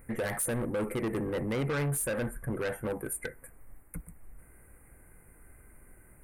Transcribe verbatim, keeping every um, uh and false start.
Jackson, located in the neighboring seventh Congressional District.